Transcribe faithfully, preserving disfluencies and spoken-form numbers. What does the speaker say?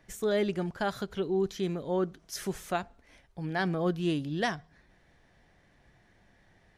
ישראל היא גם כך חקלאות שהיא מאוד צפופה, אמנם מאוד יעילה.